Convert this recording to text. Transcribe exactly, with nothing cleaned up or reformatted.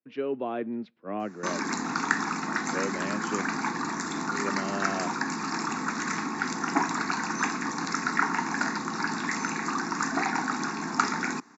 Joe Biden's progress. Joe Manchin. Some, uh,